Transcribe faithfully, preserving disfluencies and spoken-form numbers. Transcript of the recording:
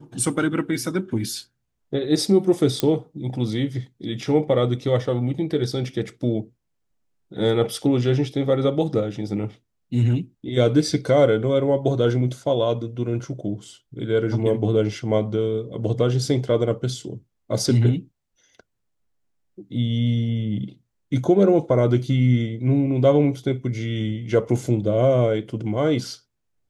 Eu só parei pra pensar depois. É, esse meu professor, inclusive, ele tinha uma parada que eu achava muito interessante, que é tipo, é, na psicologia a gente tem várias abordagens, né? Uhum, E a desse cara não era uma abordagem muito falada durante o curso. Ele era de uma ok. abordagem chamada abordagem centrada na pessoa, A C P. Uhum, E, e como era uma parada que não, não dava muito tempo de, de aprofundar e tudo mais,